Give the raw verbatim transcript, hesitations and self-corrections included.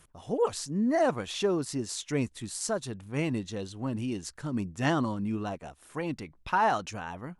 A horse never shows his strength to such advantage as when he is coming down on you like a frantic pile driver.